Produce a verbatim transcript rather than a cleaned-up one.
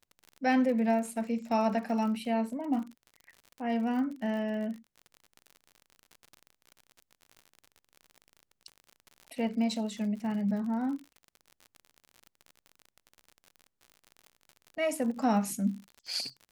Ben de biraz hafif havada kalan bir şey yazdım ama hayvan e, türetmeye çalışıyorum bir tane daha. Neyse bu kalsın.